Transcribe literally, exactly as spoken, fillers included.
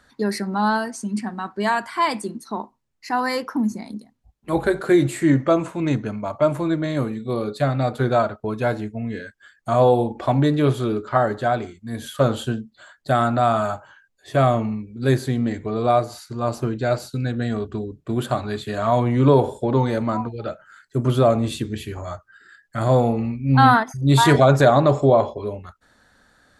有什么行程吗？不要太紧凑，稍微空闲一点。OK，可以去班夫那边吧。班夫那边有一个加拿大最大的国家级公园，然后旁边就是卡尔加里，那算是加拿大像类似于美国的拉斯拉斯维加斯那边有赌赌场这些，然后娱乐活动也蛮多的，就不知道你喜不喜欢。然后，嗯，嗯，喜你喜欢。欢怎样的户外活动呢？